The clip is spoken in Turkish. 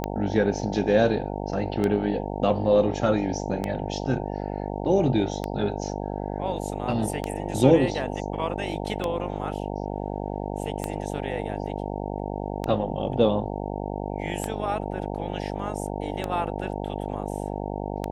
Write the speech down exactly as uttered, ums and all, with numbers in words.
rüzgar esince değer ya. Sanki böyle bir damlalar uçar gibisinden gelmişti. Doğru diyorsun, evet. Olsun abi. Tamam. sekizinci soruya geldik. Bu arada iki doğrum var. sekizinci soruya geldik. Tamam abi, devam. Yüzü vardır konuşmaz, eli vardır tutmaz.